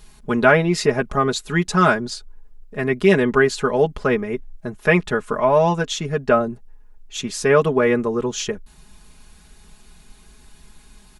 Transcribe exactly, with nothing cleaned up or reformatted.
When Dionysia had promised three times, and again embraced her old playmate and thanked her for all that she had done, she sailed away in the little ship.